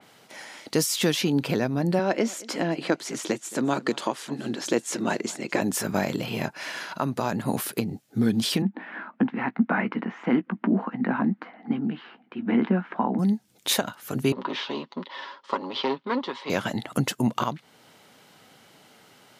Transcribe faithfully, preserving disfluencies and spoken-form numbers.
dass Georgine Kellermann da ist. Ich habe sie das letzte Mal getroffen und das letzte Mal ist eine ganze Weile her am Bahnhof in München. Und wir hatten beide dasselbe Buch in der Hand, nämlich Die Welt der Frauen. Tja, von wem geschrieben? Von Michael Müntefering. Und umarmt